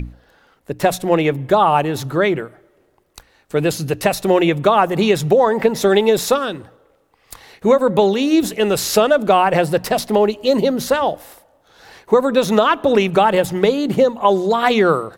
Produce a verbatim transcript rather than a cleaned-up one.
The testimony of God is greater. For this is the testimony of God that he is born concerning his Son. Whoever believes in the Son of God has the testimony in himself. Whoever does not believe God has made him a liar,